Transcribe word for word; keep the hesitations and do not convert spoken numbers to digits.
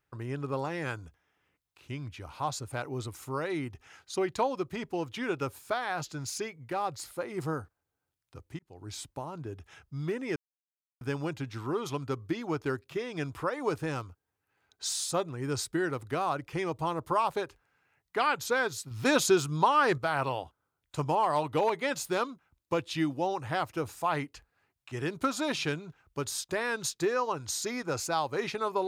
army into the land. King Jehoshaphat was afraid, so he told the people of Judah to fast and seek God's favor. The people responded. Many of them went to Jerusalem to be with their king and pray with him. Suddenly the Spirit of God came upon a prophet. God says, "This is my battle. Tomorrow go against them, but you won't have to fight. Get in position, but stand still and see the salvation of the Lord."